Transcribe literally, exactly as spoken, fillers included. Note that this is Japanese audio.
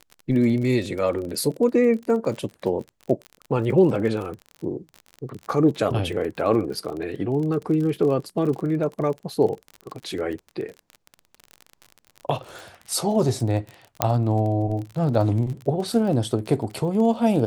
いるイメージがあるんで、そこでなんかちょっと、おまあ日本だけじゃなく、なんかカルチャーのはい。違いってあるんですかね。いろんな国の人が集まる国だからこそ、なんか違いって。あ、そうですね。あの、なので、あの、オーストラリアの人結構許容範囲が